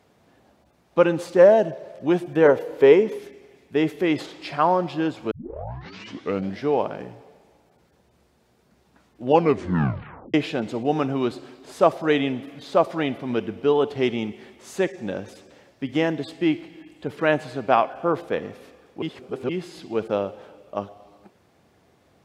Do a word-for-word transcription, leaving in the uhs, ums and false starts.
But instead, with their faith, they face challenges with and joy. One of whom, a woman who was suffering, suffering from a debilitating sickness, began to speak to Francis about her faith with, with a, a